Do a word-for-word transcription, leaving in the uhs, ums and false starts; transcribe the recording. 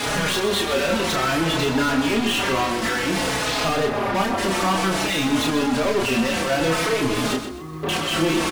Persons who at other times did not use strong drink thought it quite the proper thing to indulge in it rather freely. Sweet.